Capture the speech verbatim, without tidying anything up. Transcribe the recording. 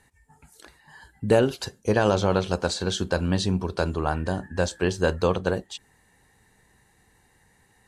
Delft era aleshores la tercera ciutat més important d'Holanda després de Dordrecht.